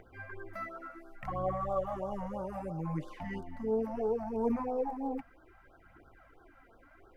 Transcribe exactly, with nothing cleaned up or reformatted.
あの人の